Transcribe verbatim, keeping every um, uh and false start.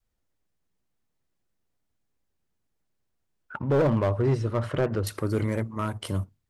Bomba, così se fa freddo si può dormire in macchina.